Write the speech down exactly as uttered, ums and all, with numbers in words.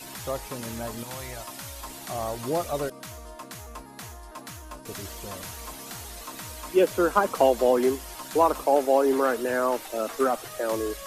construction in Magnolia. Uh, what other city stream? Yes, sir. High call volume. A lot of call volume right now uh, throughout the county.